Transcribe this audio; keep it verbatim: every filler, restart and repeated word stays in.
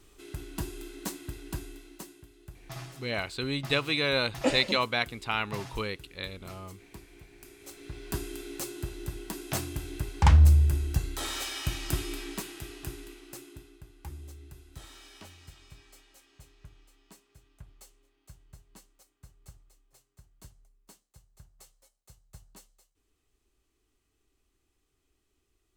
But yeah, so we definitely gotta take y'all back in time real quick, and um,